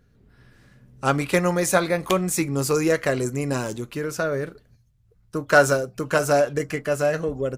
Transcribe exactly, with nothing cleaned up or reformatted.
A mí que no me salgan con signos zodiacales ni nada. Yo quiero saber tu casa, tu casa, de qué casa de Hogwarts